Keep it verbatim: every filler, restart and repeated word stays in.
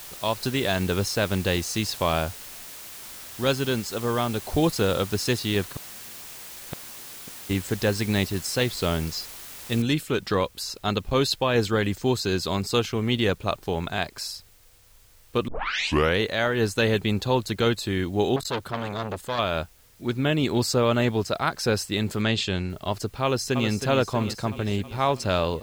after the end of a seven-day ceasefire. Residents of around a quarter of the city of leave for designated safe zones. In leaflet drops and a post by Israeli forces on social media platform X. But areas they had been told to go to were also coming under fire, with many also unable to access the information after Palestinian, Palestinian telecoms company Paltel